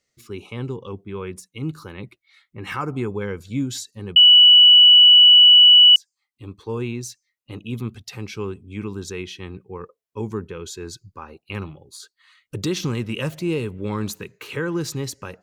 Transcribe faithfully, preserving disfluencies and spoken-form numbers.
handle opioids in clinic, and how to be aware of use and abuse, employees, and even potential utilization or overdoses by animals. Additionally, the F D A warns that carelessness by